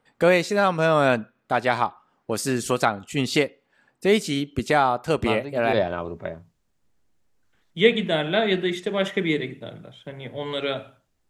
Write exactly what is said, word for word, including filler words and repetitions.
各位线上朋友们，大家好，我是所长俊宪。这一集比较特别，yani Avrupa'ya. Ya giderler ya da işte başka bir yere giderler. Hani onlara